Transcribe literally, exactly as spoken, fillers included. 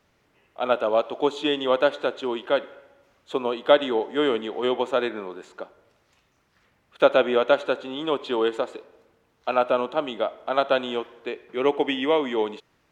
あなたはとこしえに私たちを怒り、その怒りを世々に及ぼされるのですか。再び私たちに命を得させ、あなたの民があなたによって喜び祝うように